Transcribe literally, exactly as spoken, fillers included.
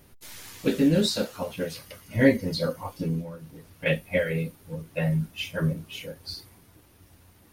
Within those subcultures, Harringtons are often worn with Fred Perry or Ben Sherman shirts.